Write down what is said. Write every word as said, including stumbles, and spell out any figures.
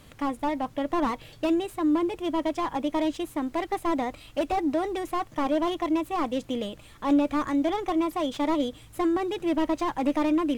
खासदार डॉक्टर पवार यांनी संबंधित विभागाच्या अधिकाऱ्यांशी संपर्क साधत येत्या दोन दिवसात कार्यवाही करण्याचे आदेश दिले, अन्यथा आंदोलन करण्याचा इशाराही संबंधित विभागाच्या अधिकाऱ्यांना दिला.